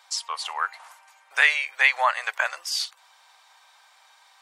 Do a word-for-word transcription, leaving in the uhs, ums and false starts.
supposed to work? They they want independence?